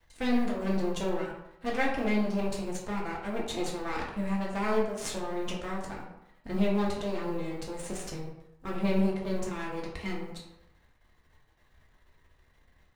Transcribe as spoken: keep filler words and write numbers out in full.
Friend the London jeweller had recommended him to his brother, a rich Israelite who had a valuable store in Gibraltar, and who wanted a young man to assist him, on whom he could entirely depend.